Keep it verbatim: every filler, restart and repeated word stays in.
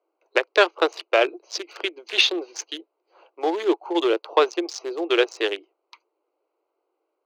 L'acteur principal, Siegfried Wischnewski, mourut au cours de la troisième saison de la série.